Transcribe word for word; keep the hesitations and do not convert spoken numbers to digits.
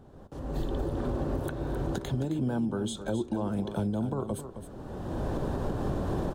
The committee members outlined a number of